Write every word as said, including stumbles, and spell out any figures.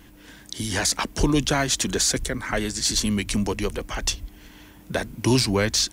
He has apologized to the second highest decision-making body of the party that those words